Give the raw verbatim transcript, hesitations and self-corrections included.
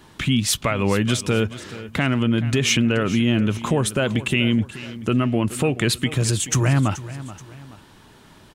piece, by the way, just a kind of an addition there at the end. Of course, that became the number one focus because it's drama.